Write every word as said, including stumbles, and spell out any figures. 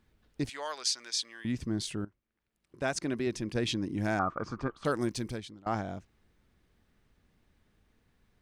if you are listening to this and you're a youth minister, that's going to be a temptation that you have. It's a t- certainly a temptation that I have.